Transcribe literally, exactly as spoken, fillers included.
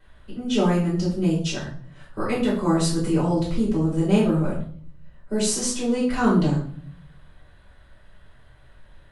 enjoyment of nature, her intercourse with the old people of the neighborhood, her sisterly conduct,